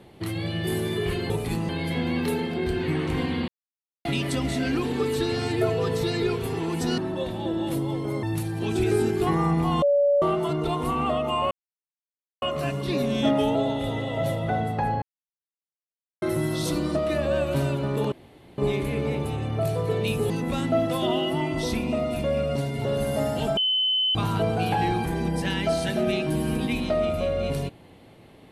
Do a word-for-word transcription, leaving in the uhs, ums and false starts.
你总是如此如此如此，我却是多么多么多么的寂寞。是更多年，你无分东西，我把你留在生命里。